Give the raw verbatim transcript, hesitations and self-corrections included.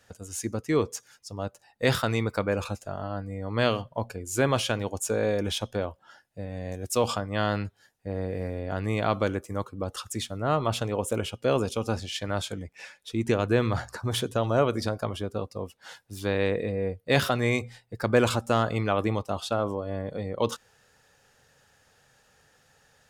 אז הסיבתיות, זאת אומרת, איך אני מקבל החלטה, אני אומר, אוקיי, זה מה שאני רוצה לשפר. לצורך העניין, אני אבא לתינוקת בת חצי שנה, מה שאני רוצה לשפר זה את שעות השינה שלי, שהיא תירדם כמה שיותר מהר ותישן כמה שיותר טוב. ואיך אני אקבל החלטה אם להרדים אותה עכשיו עוד